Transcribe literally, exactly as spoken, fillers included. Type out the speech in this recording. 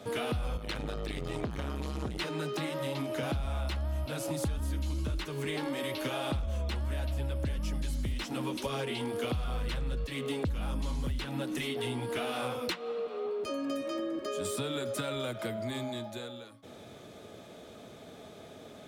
Я на три денька, мама, я на три денька. Нас несется куда-то время река, но вряд ли напрячем беспечного паренька. Я на три денька, мама, я на три денька. Часы летели, как дни недели.